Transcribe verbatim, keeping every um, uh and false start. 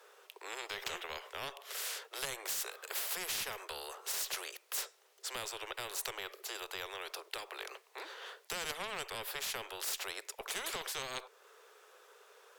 Mm, det är klart det var. Ja. Längs Fishamble Street, som är alltså de äldsta medeltida delarna utav Dublin. Mm. Där är hörnet av Fishamble Street. Och kul också att